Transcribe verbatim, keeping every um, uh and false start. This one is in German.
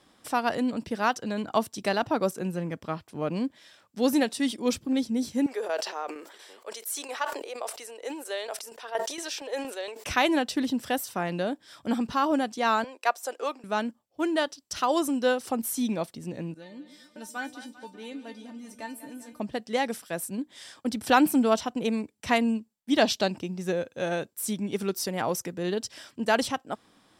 FahrerInnen und PiratInnen auf die Galapagos-Inseln gebracht wurden, wo sie natürlich ursprünglich nicht hingehört haben. Und die Ziegen hatten eben auf diesen Inseln, auf diesen paradiesischen Inseln, keine natürlichen Fressfeinde. Und nach ein paar hundert Jahren gab es dann irgendwann Hunderttausende von Ziegen auf diesen Inseln. Und das war natürlich ein Problem, weil die haben diese ganzen Inseln komplett leer gefressen. Und die Pflanzen dort hatten eben keinen Widerstand gegen diese äh, Ziegen evolutionär ausgebildet. Und dadurch hatten auch